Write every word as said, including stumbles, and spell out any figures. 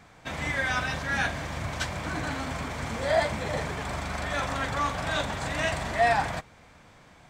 Deer out at track. Yeah, up on the cross field, you see it? Yeah.